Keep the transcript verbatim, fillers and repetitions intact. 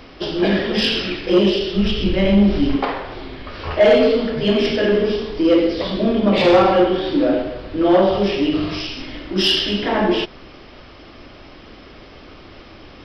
Eles nos tiverem ouvido. Eis o que temos para vos dizer, segundo uma palavra do Senhor, nós os vivos, os que ficarmos